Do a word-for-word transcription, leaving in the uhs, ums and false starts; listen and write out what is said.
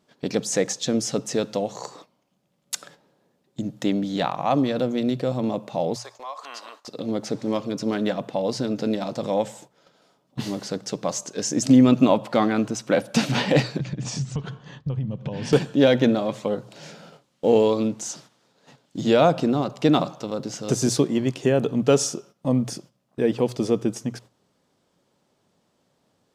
Ich glaube, Sex Gems hat sie ja doch in dem Jahr mehr oder weniger haben wir eine Pause gemacht. Mhm. Haben wir gesagt, wir machen jetzt einmal ein Jahr Pause und ein Jahr darauf haben wir gesagt, so passt, es ist niemandem abgegangen, das bleibt dabei. Es ist noch, noch immer Pause. Ja, genau, voll. Und ja, genau, genau, da war das. Das ist so ewig her und das, und ja, ich hoffe, das hat jetzt nichts